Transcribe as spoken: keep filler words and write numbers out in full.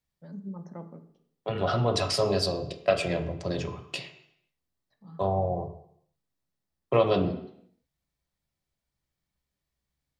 한번 들어볼게. 음, 한번 작성해서 나중에 한번 보내줘 볼게. 좋아. 어, 그러면